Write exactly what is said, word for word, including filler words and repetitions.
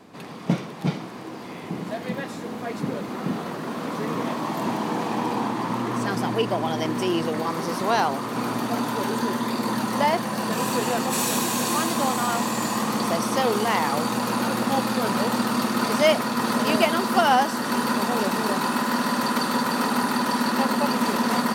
Send me a message on Facebook. Sounds like we got one of them diesel ones as well. Left. They're so loud. Is it? Are you getting on first?